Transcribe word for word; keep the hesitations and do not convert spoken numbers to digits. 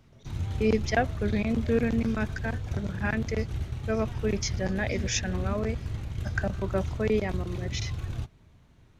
Ibi byakuruye induru n'impaka ku ruhande rw'abakurikirana irushanwa we akavuga ko yiyamamaje